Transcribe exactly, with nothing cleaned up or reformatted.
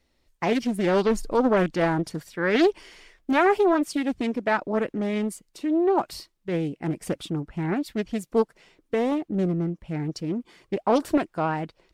Eight is the oldest, all the way down to three. Now he wants you to think about what it means to not be an exceptional parent with his book, Bare Minimum Parenting, the ultimate guide